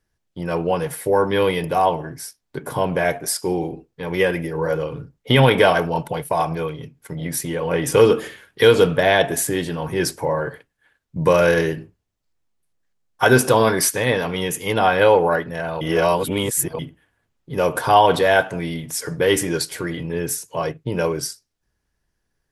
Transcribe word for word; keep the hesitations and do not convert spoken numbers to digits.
you know, wanted four million dollars to come back to school, and we had to get rid of him. He only got like one point five million from U C L A. So it was a, it was a bad decision on his part. But I just don't understand. I mean, it's N I L right now. Yeah, I mean, you know, college athletes are basically just treating this like, you know, it's